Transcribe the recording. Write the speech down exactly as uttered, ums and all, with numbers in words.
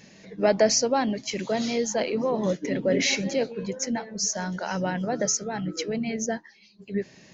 badasobanukirwa neza ihohoterwa rishingiye ku gitsina usanga abantu badasobanukiwe neza ibikorwa